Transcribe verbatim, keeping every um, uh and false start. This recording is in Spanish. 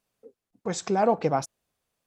Pues claro que basta.